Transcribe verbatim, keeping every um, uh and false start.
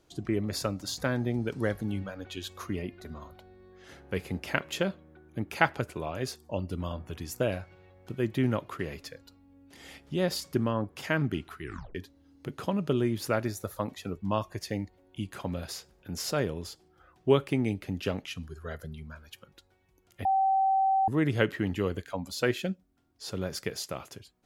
to be a misunderstanding that revenue managers create demand. They can capture and capitalize on demand that is there, but they do not create it. Yes, demand can be created, but Connor believes that is the function of marketing, e-commerce, and sales, working in conjunction with revenue management. I really hope you enjoy the conversation, so let's get started.